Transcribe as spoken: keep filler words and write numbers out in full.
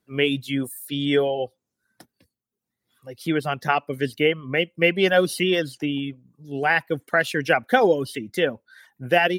made you feel like he was on top of his game? Maybe an O C is the lack of pressure job, co-O C too, that he